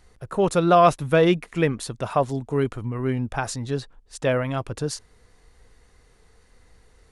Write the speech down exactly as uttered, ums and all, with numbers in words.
I caught a last vague glimpse of the huddled group of marooned passengers staring up at us.